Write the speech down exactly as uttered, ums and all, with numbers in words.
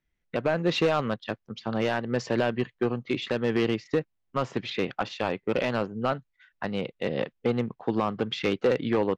Ya ben de şeyi anlatacaktım sana. Yani mesela bir görüntü işleme verisi nasıl bir şey aşağı yukarı en azından hani e, benim kullandığım şeyde iyi olur.